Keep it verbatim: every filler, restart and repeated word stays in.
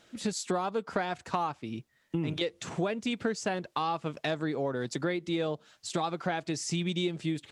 to Strava Craft Coffee mm. and get twenty percent off of every order. It's a great deal. Strava Craft is C B D infused